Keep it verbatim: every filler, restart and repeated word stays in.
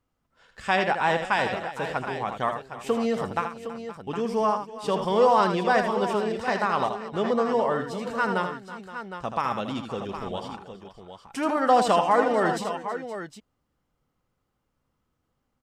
开着 iPad 在看动画片，声音很大。我就说小朋友啊，你外放的声音太大了，能不能用耳机看呢？他爸爸立刻就冲我喊，知不知道小孩用耳机？